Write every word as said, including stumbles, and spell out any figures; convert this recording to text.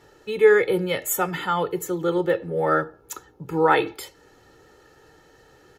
and yet somehow it's a little bit more bright.